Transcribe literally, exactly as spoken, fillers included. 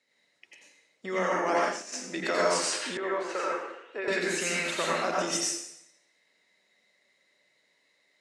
You are wise because you observe everything from a distance.